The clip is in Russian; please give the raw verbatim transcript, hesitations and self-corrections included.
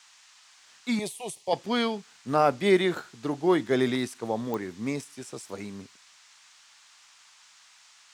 И Иисус поплыл на берег другой Галилейского моря вместе со своими